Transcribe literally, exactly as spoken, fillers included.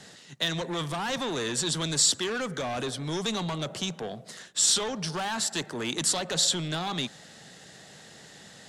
And what revival is, is when the Spirit of God is moving among a people so drastically, it's like a tsunami.